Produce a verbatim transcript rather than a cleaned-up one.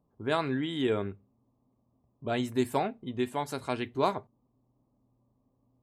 Verne, lui, euh, bah, il se défend, il défend sa trajectoire.